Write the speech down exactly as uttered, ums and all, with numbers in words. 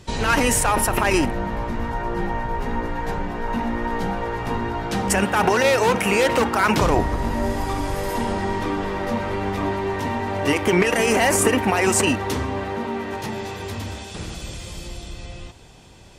ना ही साफ सफाई। जनता बोले वोट लिए तो काम करो, लेकिन मिल रही है सिर्फ मायूसी।